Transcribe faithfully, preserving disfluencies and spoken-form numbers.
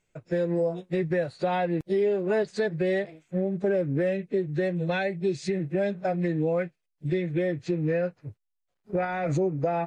pelo aniversário e receber um presente de mais de cinquenta milhões de investimento para ajudar